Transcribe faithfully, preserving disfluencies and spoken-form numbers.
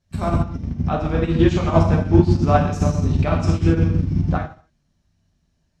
kann. Also wenn ihr hier schon aus der Puste seid, ist das nicht ganz so schlimm. Danke.